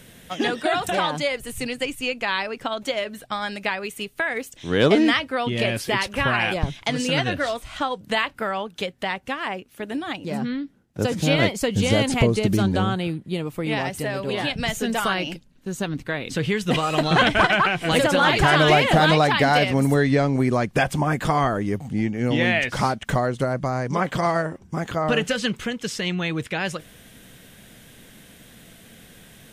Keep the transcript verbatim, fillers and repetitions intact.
No, girls yeah. call dibs. As soon as they see a guy, we call dibs on the guy we see first. Really? And that girl yes, gets that guy. Yeah. And Listen then the other this. girls help that girl get that guy for the night. Yeah. Mm-hmm. So Jen, so Jen had dibs on Donnie, you know, before you yeah, walked so in the door. We can't mess Since with Donnie. Like the seventh grade. So here's the bottom line. like kind of like, kind of like guys dibs. When we're young, we like, that's my car. You, you, you know, yes. when hot cars drive by, my car, my car. But it doesn't print the same way with guys like.